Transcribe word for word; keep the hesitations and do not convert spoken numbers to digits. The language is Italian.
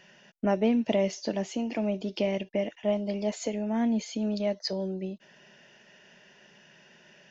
Ma ben presto la sindrome di Gerber rende gli esseri umani simili a zombie.